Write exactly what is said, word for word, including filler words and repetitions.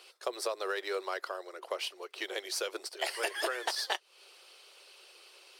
comes on the radio in my car, I'm going to question what Q ninety-seven's doing playing Prince.